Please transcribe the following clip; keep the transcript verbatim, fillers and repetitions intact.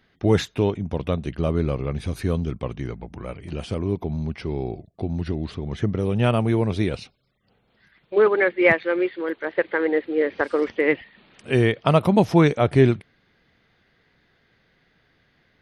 puesto importante y clave en la organización del Partido Popular. Y la saludo con mucho, con mucho gusto, como siempre. Doña Ana, muy buenos días. Muy buenos días, lo mismo. El placer también es mío de estar con ustedes. Eh, Ana, ¿cómo fue aquel